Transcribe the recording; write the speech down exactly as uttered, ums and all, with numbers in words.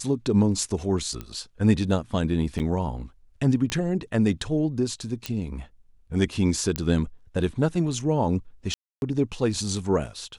looked amongst the horses, and they did not find anything wrong. And they returned, and they told this to the king. And the king said to them that if nothing was wrong, they should go to their places of rest.